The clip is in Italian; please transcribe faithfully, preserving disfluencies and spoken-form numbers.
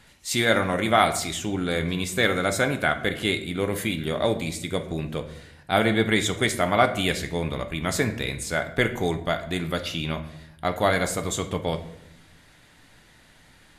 si erano rivalsi sul Ministero della Sanità perché il loro figlio autistico appunto avrebbe preso questa malattia, secondo la prima sentenza, per colpa del vaccino al quale era stato sottoposto.